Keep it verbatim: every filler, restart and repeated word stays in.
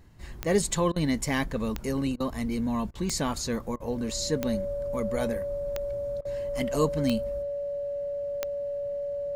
That is totally an attack of an illegal and immoral police officer or older sibling or brother, and openly